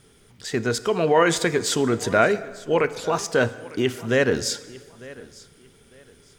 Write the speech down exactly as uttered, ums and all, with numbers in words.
See, the Scott My Warriors ticket sorted today. What a cluster if that is.